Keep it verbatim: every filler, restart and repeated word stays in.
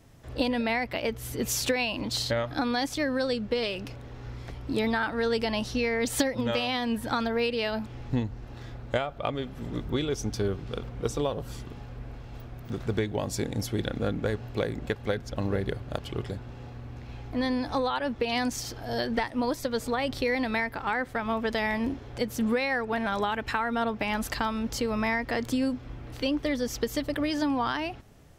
In America, it's it's strange. Yeah. Unless you're really big, you're not really going to hear certain no. bands on the radio. Hmm. Yeah, I mean, we listen to, uh, there's a lot of the, the big ones in, in Sweden, and they play get played on radio, absolutely. And then a lot of bands uh, that most of us like here in America are from over there, and it's rare when a lot of power metal bands come to America. Do you think there's a specific reason why?